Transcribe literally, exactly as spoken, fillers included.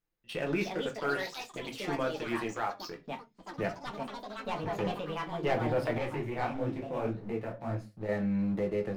At least for the first maybe two months of using Prophecy. Yeah. Yeah. Okay. Yeah, because I guess if you have, yeah, because I guess if you have multiple data points, then the data